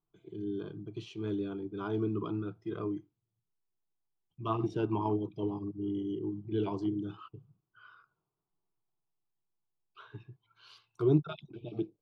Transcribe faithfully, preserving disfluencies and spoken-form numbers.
ال- الباك الشمال يعني بنعاني منه بقالنا كتير قوي، بعد سيد معوض طبعا و- والجيل العظيم ده. طب انت